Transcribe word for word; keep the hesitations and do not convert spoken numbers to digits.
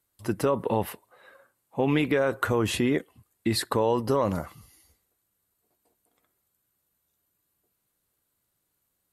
The top of Omega-Cauchy is called Dona.